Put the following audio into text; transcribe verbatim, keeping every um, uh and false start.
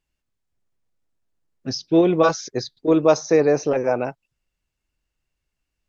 School bus school bus से race लगाना।